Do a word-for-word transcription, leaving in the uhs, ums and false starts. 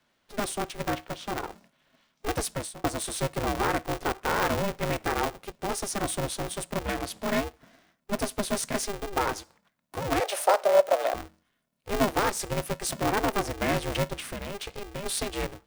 da sua atividade profissional. Muitas pessoas associam que inovar é contratar ou implementar algo que possa ser a solução dos seus problemas. Porém, muitas pessoas esquecem do básico. Qual é de fato o meu problema? Inovar significa explorar novas ideias de um jeito diferente e bem sucedido.